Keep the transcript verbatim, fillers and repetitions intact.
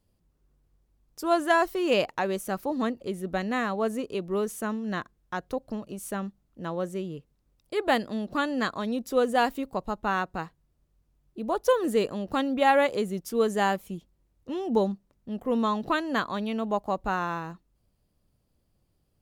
Tuwo Zafi yɛ awesafo hɔn edziban a wɔdze eburow-sam na atoko isiam na wɔdze yɛ. Ebɛn nkwan na ɔnye Tuwo Zafi kɔ papaapa. Ibotum dze nkwan biara edzi Tuwo Zafi, mbom nkuruma nkwan na ɔnye no bɔkɔ paa.